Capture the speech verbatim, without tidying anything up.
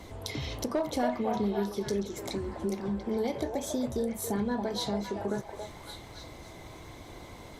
Такого человека можно видеть в других странах мира, но это по сей день самая большая фигура.